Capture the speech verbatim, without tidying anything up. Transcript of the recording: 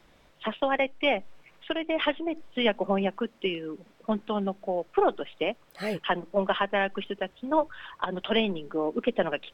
誘われて、それで初めて通訳翻訳っていう本当のこうプロとして、はい、あの今後働く人たちの、あのトレーニングを受けたのがきっ